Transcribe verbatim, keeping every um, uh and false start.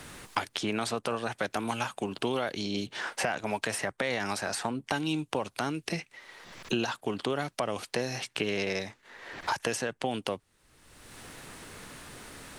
Aquí nosotros respetamos las culturas y, o sea, como que se apegan, o sea, son tan importantes las culturas para ustedes que hasta ese punto